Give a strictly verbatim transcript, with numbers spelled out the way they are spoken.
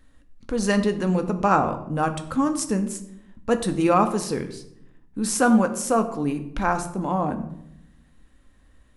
presented them with a bow, not to Constance, but to the officers, who somewhat sulkily passed them on.